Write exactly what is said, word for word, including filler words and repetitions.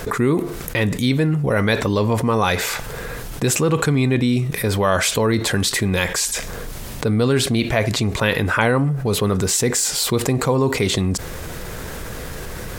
crew, and even where I met the love of my life. This little community is where our story turns to next. The Miller's Meat Packaging Plant in Hiram was one of the six Swift and Co. locations.